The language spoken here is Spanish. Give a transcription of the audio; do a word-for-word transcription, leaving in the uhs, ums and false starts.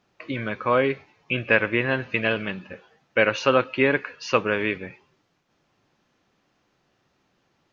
y McCoy intervienen finalmente, pero solo Kirk sobrevive.